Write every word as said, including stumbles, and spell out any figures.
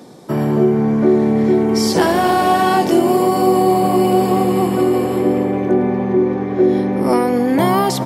Sadu, on nos